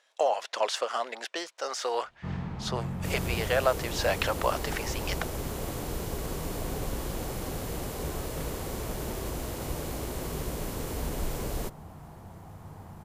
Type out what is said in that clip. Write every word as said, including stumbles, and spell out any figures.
avtalsförhandlingsbiten så, så är vi relativt säkra på att det finns inget.